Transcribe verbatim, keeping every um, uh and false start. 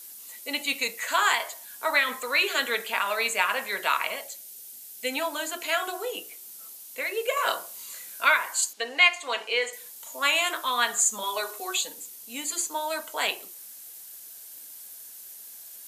Then if you could cut around three hundred calories out of your diet, then you'll lose a pound a week. There you go. All right, the next one is plan on smaller portions. Use a smaller plate.